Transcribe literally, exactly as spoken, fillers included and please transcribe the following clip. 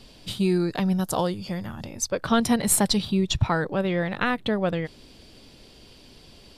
huge, I mean, that's all you hear nowadays, but content is such a huge part, whether you're an actor, whether you're